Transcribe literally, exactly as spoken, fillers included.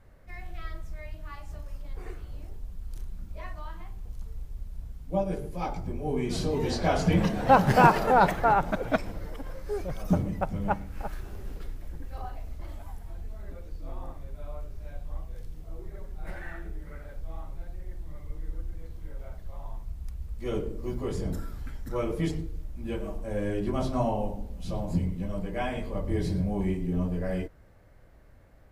What the fuck? The movie is so disgusting. Good, good question. Well, first, you know, uh, you must know something. You know, the guy who appears in the movie, you know, the guy